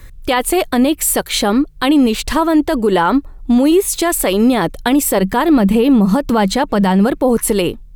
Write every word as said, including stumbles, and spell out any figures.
त्याचे अनेक सक्षम आणि निष्ठावंत गुलाम मुईझच्या सैन्यात आणि सरकारमध्ये महत्त्वाच्या पदांवर पोहोचले.